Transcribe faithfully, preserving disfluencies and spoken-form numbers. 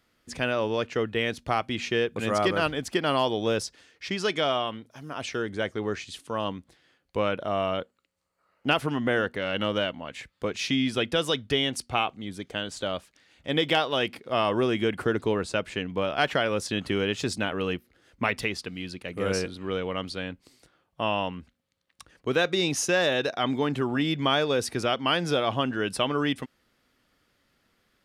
It's kind of electro dance poppy shit, but What's it's Robin? getting on. It's getting on all the lists. She's like, um, I'm not sure exactly where she's from, but uh, not from America. I know that much. But she's like does like dance pop music kind of stuff, and it got like uh, really good critical reception. But I tried listening to it. It's just not really my taste of music. I guess right. is really what I'm saying. Um, with that being said, I'm going to read my list because mine's at one hundred, so I'm going to read from.